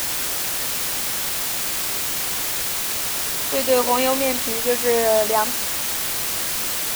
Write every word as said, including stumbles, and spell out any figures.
对对，黄油面皮就是凉皮。